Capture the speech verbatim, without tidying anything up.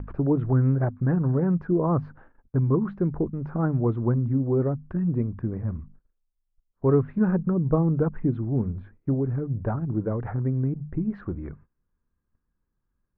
Afterwards, when that man ran to us, the most important time was when you were attending to him. For if you had not bound up his wounds, he would have died without having made peace with you.